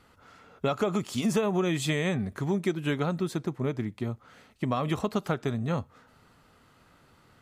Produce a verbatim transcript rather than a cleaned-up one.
아까 그 긴 사연 보내주신 그분께도 저희가 한도 세트 보내드릴게요. 이렇게 마음이 좀 헛헛할 때는요.